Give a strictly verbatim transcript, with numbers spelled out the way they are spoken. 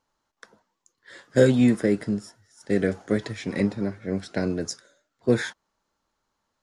Her oeuvre consisted of British and international standards, pushed